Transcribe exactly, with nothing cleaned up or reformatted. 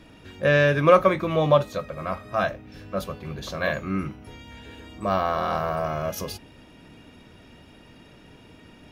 えー、で、村上くんもマルチだったかな。はい。ナイスバッティングでしたね。うん。まあ、そうっす。